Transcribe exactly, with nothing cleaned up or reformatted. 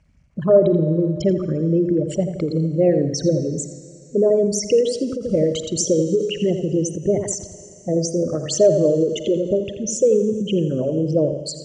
Hardening and tempering may be effected in various ways, and I am scarcely prepared to say which method is the best, as there are several which give about the same general results.